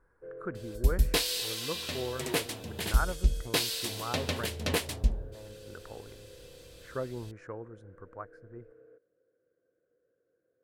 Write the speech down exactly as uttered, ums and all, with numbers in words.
could he wish or look for that he would not have obtained through my friendship? Napoleon, shrugging his shoulders in perplexity.